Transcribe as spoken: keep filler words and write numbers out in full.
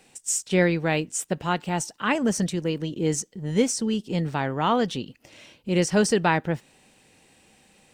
Jerry writes, the podcast I listen to lately is This Week in Virology. It is hosted by a professor